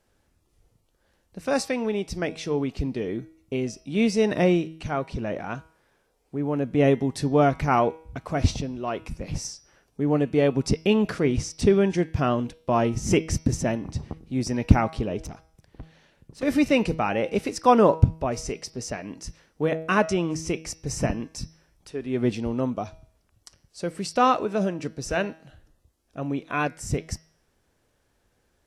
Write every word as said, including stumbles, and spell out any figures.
The first thing we need to make sure we can do is, using a calculator, we want to be able to work out a question like this. We want to be able to increase two hundred pounds by six percent using a calculator. So if we think about it, if it's gone up by six percent, we're adding six percent to the original number. So if we start with one hundred percent and we add six percent,